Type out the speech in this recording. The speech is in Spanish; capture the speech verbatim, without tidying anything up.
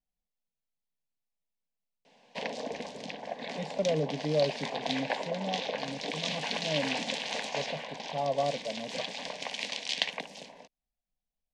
Eso era lo que te iba a decir, porque me suena, me suena más como cosas que usaba Barca en otras.